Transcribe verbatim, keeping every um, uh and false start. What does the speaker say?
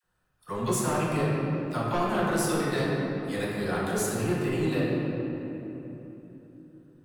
ரொம்ப சாரிங்க. தப்பான அட்ரஸ் சொல்லிட்டேன். எனக்கு அட்ரஸ் சரியா தெரியல.